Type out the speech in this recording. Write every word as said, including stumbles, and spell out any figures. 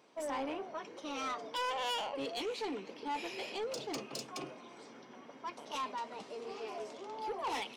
Exciting? What cab? The engine. The cab of the engine. What cab of the engine? Come on.